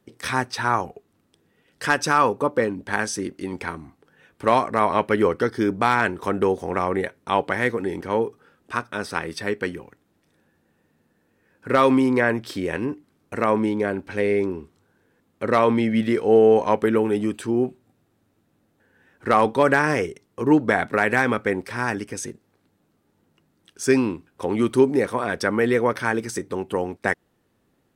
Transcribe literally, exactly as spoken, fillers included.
ค่าเช่าค่าเช่าก็เป็น passive income เพราะเราเอาประโยชน์ก็คือบ้านคอนโดของเราเนี่ยเอาไปให้คนอื่นเขาพักอาศัยใช้ประโยชน์เรามีงานเขียนเรามีงานเพลงเรามีวิดีโอเอาไปลงใน YouTube เราก็ได้รูปแบบรายได้มาเป็นค่าลิขสิทธิ์ซึ่งของ YouTube เนี่ยเขาอาจจะไม่เรียกว่าค่าลิขสิทธิ์ตรงๆแต่